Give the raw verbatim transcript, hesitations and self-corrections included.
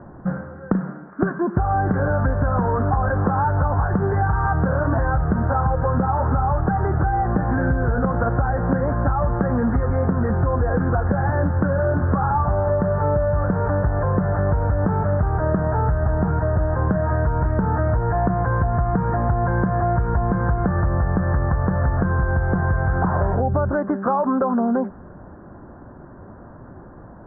Zwischen Folge, Witte und Euphrat halten wir Atem, Herzen taub und auch laut. Wenn die Drähte glühen und das Eis nicht taut, singen wir gegen den Sturm, der über Grenzen baut. Europa dreht die Schrauben doch noch nicht.